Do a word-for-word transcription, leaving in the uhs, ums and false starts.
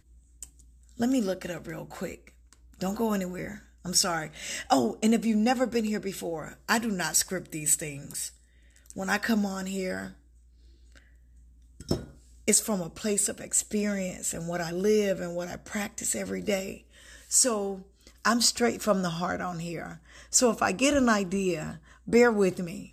Let me look it up real quick. Don't go anywhere. I'm sorry. Oh, and if you've never been here before, I do not script these things. When I come on here, it's from a place of experience and what I live and what I practice every day. So I'm straight from the heart on here. So if I get an idea, bear with me.